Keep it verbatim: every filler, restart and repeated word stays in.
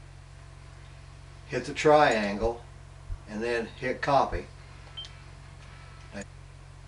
hit the triangle, and then hit copy.